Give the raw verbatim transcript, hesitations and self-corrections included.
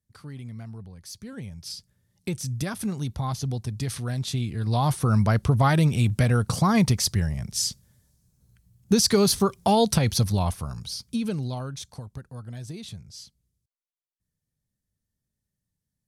creating a memorable experience, it's definitely possible to differentiate your law firm by providing a better client experience. This goes for all types of law firms, even large corporate organizations.